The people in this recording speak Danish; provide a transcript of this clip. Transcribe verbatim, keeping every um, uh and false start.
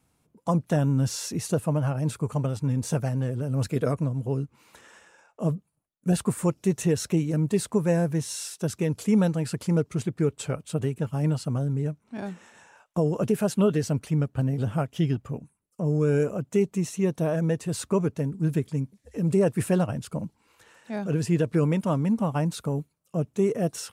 omdannes, i stedet for at man har regnskov, kommer der sådan en savanne eller, eller måske et ørkenområde. Og hvad skulle få det til at ske? Jamen det skulle være, hvis der sker en klimaændring, så klimaet pludselig bliver tørt, så det ikke regner så meget mere. Ja. Og, og det er faktisk noget af det, som klimapanelet har kigget på. Og, øh, og det, de siger, der er med til at skubbe den udvikling, jamen, det er, at vi fælder regnskov. Ja. Og det vil sige, at der bliver mindre og mindre regnskov, og det, at